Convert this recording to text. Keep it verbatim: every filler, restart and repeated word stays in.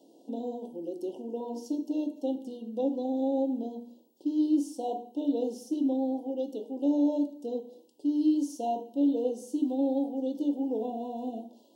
Ma roulette roulant, c'était un petit bonhomme qui s'appelait Simon Roulette Roulette, qui s'appelait Simon Roulette Roulant.